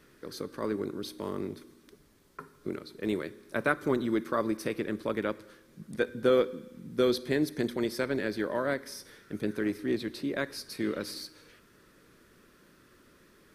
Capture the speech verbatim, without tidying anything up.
So it probably wouldn't respond. Who knows? Anyway, at that point, you would probably take it and plug it up. The, the, those pins, pin twenty-seven as your R X and pin thirty-three as your T X, to a